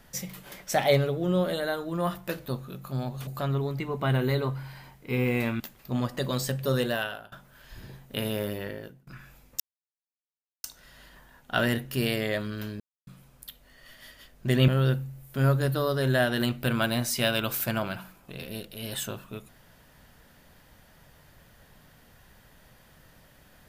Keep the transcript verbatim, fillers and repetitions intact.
Sí. O sea, en algunos, en algunos aspectos, como buscando algún tipo de paralelo, eh, como este concepto de la... eh, a ver, que... mm, de la, im- primero que todo de la, de la impermanencia de los fenómenos. Eh, eso.